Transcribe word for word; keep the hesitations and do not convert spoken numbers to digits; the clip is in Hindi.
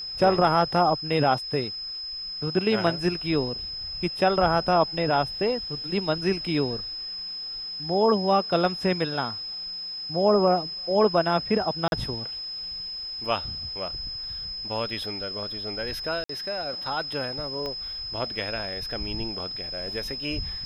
चल हम्म। रहा था अपने रास्ते धुंधली हाँ हाँ। मंजिल की ओर। कि चल रहा था अपने रास्ते धुंधली मंजिल की ओर। मोड़ हुआ कलम से मिलना। मोड़ व- मोड़ बना फिर अपना छोर। वाह वाह, बहुत ही सुंदर, बहुत ही सुंदर। इसका इसका अर्थात जो है ना वो बहुत गहरा है, इसका मीनिंग बहुत गहरा है। जैसे कि